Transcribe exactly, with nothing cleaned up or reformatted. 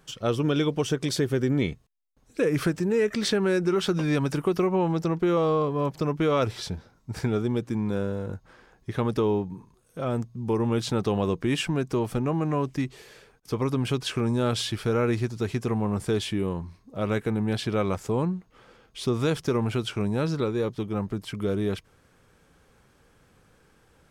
Ας δούμε λίγο πώς έκλεισε η φετινή. Ναι, η φετινή έκλεισε με εντελώς αντιδιαμετρικό τρόπο με τον οποίο, από τον οποίο άρχισε. Δηλαδή με την, ε, είχαμε το, αν μπορούμε έτσι να το ομαδοποιήσουμε, το φαινόμενο ότι στο πρώτο μισό της χρονιάς η Ferrari είχε το ταχύτερο μονοθέσιο, αλλά έκανε μια σειρά λαθών. Στο δεύτερο μισό της χρονιάς, δηλαδή από τον Grand Prix της Ουγγαρίας,